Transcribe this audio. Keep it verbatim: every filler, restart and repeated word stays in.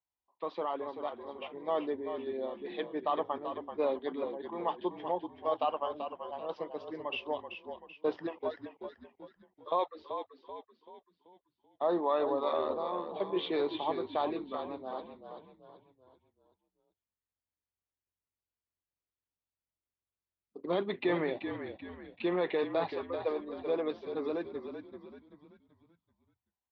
مقتصر عليهم. لا انا مش من النوع اللي بي- بيحب يتعرف على الناس جديده غير لما يكون محطوط في موقف بقى اتعرف على الناس. يعني مثلا تسليم مشروع، تسليم تسليم اه بس. ايوه ايوه، لا انا ما بحبش صحاب التعليم بامانه يعني. كنت بحب الكيمياء. الكيمياء كانت احسن ماده بالنسبه لي، بس خذلتني.